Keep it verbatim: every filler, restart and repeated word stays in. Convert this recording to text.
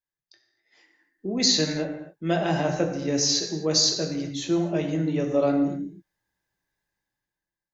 Wissen ma ahat ad d-yas wass ad yettu ayen yeḍran.